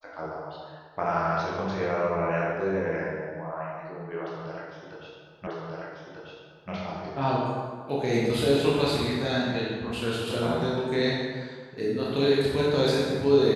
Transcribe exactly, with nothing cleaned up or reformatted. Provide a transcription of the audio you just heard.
destacadas para ser considerada obra de arte, bueno, hay que cumplir bastantes requisitos, bastantes requisitos. No es fácil, Ah, ok, ok, entonces eso facilita el proceso, o sea, no claro. tengo que, eh, no estoy expuesto a ese tipo de,